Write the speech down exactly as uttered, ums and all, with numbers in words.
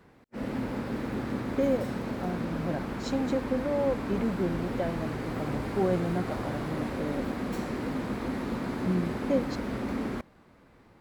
で、あのほら新宿のビル群みたいなのとかも公園の中から見えて、うん、で